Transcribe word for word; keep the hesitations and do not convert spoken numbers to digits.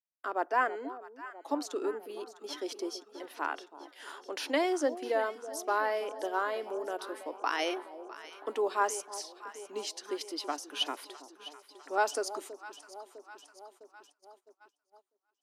Aber dann kommst du irgendwie nicht richtig in Fahrt. Und schnell sind wieder zwei, drei Monate vorbei und du hast nicht richtig was geschafft. Du hast das Gefühl,